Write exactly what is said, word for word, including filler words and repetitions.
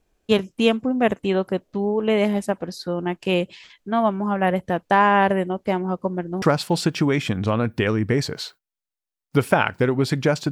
Y el tiempo invertido que tú le dejas a esa persona, que no vamos a hablar esta tarde, no, que vamos a comernos. Stressful situations on a daily basis. The fact that it was suggested